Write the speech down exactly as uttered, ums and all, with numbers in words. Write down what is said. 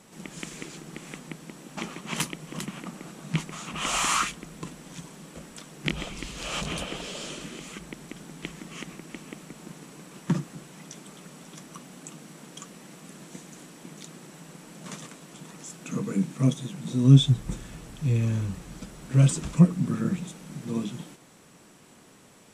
Strawberry frosties with solution and Jurassic Park burger solution.